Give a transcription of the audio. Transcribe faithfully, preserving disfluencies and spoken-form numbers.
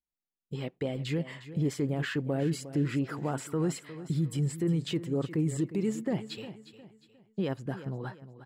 И опять же, если не ошибаюсь, ты же и хвасталась единственной четверкой из-за пересдачи. Я вздохнула.